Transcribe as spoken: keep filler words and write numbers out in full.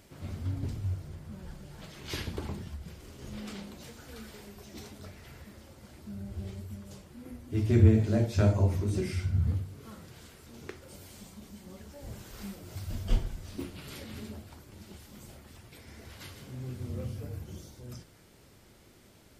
It give a lecture auf Russisch.